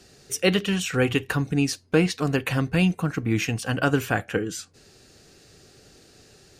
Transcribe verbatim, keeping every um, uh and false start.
Its editors rated companies based on their campaign contributions and other factors.